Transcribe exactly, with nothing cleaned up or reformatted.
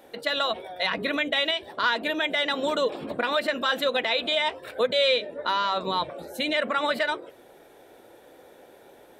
చర్చల్లో అగ్రిమెంట్ అయినాయి. ఆ అగ్రిమెంట్ అయిన మూడు ప్రమోషన్ పాలసీ, ఒకటి ఐటీఐ, ఒకటి సీనియర్ ప్రమోషన్,